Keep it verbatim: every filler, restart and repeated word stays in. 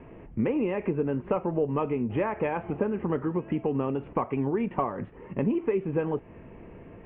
Maniac is an insufferable mugging jackass descended from a group of people known as fucking retards, and he faces endless